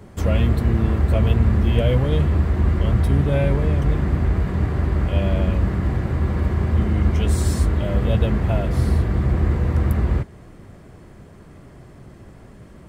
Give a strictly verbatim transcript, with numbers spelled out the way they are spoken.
Trying to come in the highway, onto the highway, I mean, uh, you just uh, let them pass.